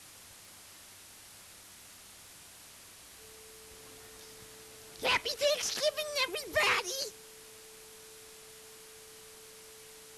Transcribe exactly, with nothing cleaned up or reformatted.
Happy Thanksgiving, everybody!